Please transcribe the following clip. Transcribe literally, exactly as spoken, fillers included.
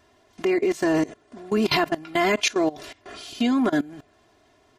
there is a, we have a natural human